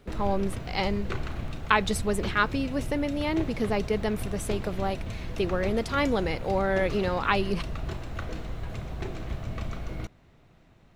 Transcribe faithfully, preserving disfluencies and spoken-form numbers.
poems, and I just wasn't happy with them in the end because I did them for the sake of, like, they were in the time limit, or, you know, I